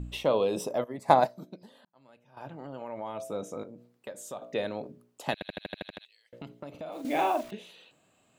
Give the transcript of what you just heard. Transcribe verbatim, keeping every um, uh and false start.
show is every time. I'm like, I don't really want to watch this. I get sucked in ten I'm like, oh god.